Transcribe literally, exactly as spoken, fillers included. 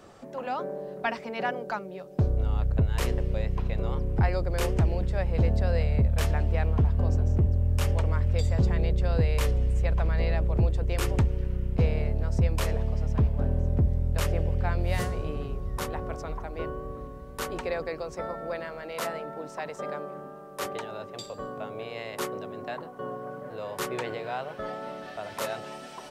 para generar un cambio. No, acá nadie te puede decir que no. Algo que me gusta mucho es el hecho de replantearnos las cosas. Por más que se hayan hecho de cierta manera por mucho tiempo, eh, no siempre las cosas son iguales. Los tiempos cambian y las personas también. Y creo que el consejo es buena manera de impulsar ese cambio. Pequeña Oración para mí es fundamental. Los pibes llegados para quedarnos.